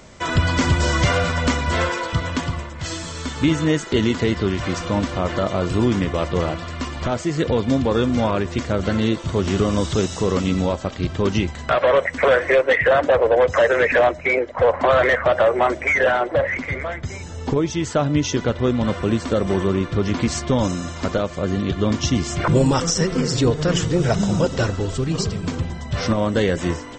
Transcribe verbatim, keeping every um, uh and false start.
бизнес элитаи Тоҷикистон парда аз рӯй мебардорад. таъсиси озмун барои муаррифӣ кардани тоҷирону соҳибкорони муваффақи тоҷик. Аппарати пул зиёд мешаванд, аз одамон пайдо мешаванд ки ин корхона мехоҳад аз ман гиранд. коҳиши саҳми ширкатҳои монополист дар бозори Тоҷикистон. ҳадаф аз ин иқдом чист? бо мақсади зиёдтар шудани рақобат дар бозори истеъмолӣ. шунавандаи азиз,